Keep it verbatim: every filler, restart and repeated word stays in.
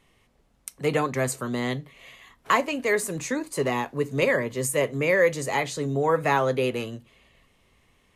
they don't dress for men. I think there's some truth to that with marriage, is that marriage is actually more validating